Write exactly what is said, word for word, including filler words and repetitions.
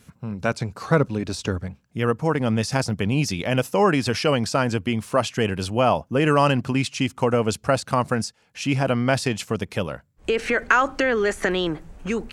That's incredibly disturbing. Yeah, reporting on this hasn't been easy, and authorities are showing signs of being frustrated as well. Later on in Police Chief Cordova's press conference, she had a message for the killer. If you're out there listening, you